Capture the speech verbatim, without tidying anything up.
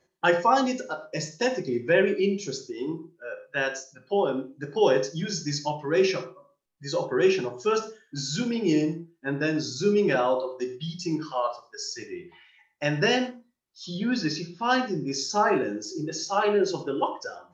I find it aesthetically very interesting uh, that the poem, the poet used this operation, this operation of first zooming in and then zooming out of the beating heart of the city. And then he uses, he finds in this silence, in the silence of the lockdown,